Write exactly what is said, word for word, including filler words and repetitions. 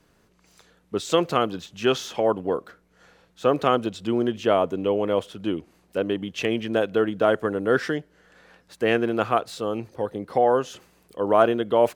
But sometimes it's just hard work. Sometimes it's doing a job that no one else to do. That may be changing that dirty diaper in the nursery, standing in the hot sun, parking cars, or riding a golf